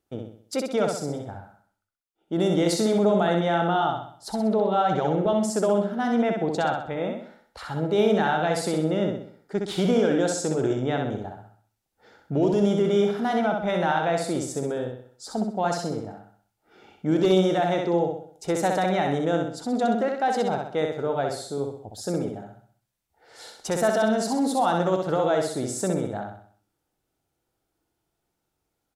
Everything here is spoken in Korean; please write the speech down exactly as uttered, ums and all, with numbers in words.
찢기었습니다. 이는 예수님으로 말미암아 성도가 영광스러운 하나님의 보좌 앞에 담대히 나아갈 수 있는 그 길이 열렸음을 의미합니다. 모든 이들이 하나님 앞에 나아갈 수 있음을 선포하십니다. 유대인이라 해도 제사장이 아니면 성전 뜰까지 밖에 들어갈 수 없습니다. 제사장은 성소 안으로 들어갈 수 있습니다.